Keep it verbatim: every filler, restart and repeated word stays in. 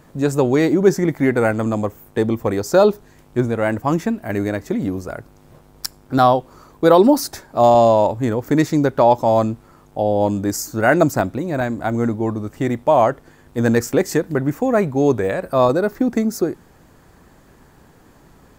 just the way you basically create a random number table for yourself using the rand function, and you can actually use that. Now, we are almost uh, you know finishing the talk on on this random sampling, and I am going to go to the theory part in the next lecture. But before I go there, uh, there are a few things. So